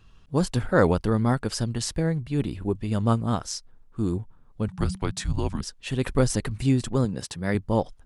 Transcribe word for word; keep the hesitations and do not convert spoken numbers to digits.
was to her what the remark of some despairing beauty who would be among us, who, when pressed by two lovers, should express a confused willingness to marry both.